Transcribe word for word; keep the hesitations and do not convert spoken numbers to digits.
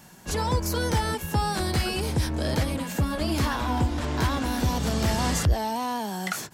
Jokes were that funny, but ain't it funny how I'ma have the last laugh.